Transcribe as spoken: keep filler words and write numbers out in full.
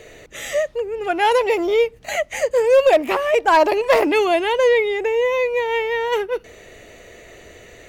หัวหน้าทำอย่างนี้เหมือนฆ่าให้ตายทั้งเป็นหัวหน้าทำอย่างนี้ได้ยังไงอะ